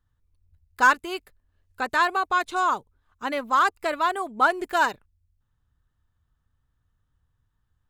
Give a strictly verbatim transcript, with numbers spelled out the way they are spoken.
કાર્તિક! કતારમાં પાછો આવ અને વાત કરવાનું બંધ કર.